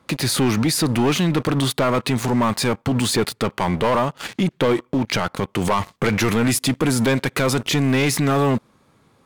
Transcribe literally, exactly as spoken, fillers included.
служби са длъжни да предоставят информация по досиетата Пандора и той очаква това. Пред журналисти президента каза, че не е изненадан